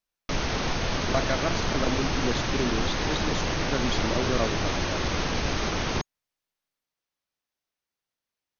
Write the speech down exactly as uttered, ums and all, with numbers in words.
La carrasca de Montinyesquelles és l'escut tradicional de la localitat.